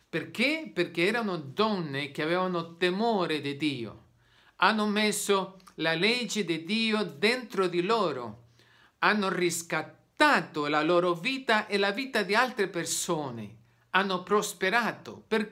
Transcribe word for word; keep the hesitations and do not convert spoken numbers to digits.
Perché? Perché erano donne che avevano temore di Dio. Hanno messo la legge di Dio dentro di loro. Hanno riscattato la loro vita e la vita di altre persone. Hanno prosperato. Perché?